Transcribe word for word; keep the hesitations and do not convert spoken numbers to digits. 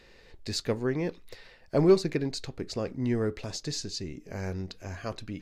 discovering it. And we also get into topics like neuroplasticity and uh, how to be